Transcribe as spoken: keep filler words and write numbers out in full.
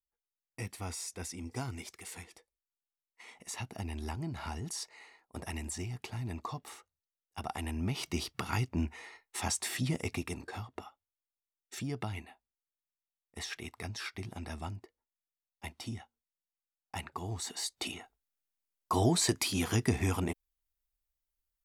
Etwas, das ihm gar nicht gefällt. Es hat einen langen Hals und einen sehr kleinen Kopf, aber einen mächtig breiten, fast viereckigen Körper. Vier Beine. Es steht ganz still an der Wand. Ein Tier. Ein großes Tier. Große Tiere gehören in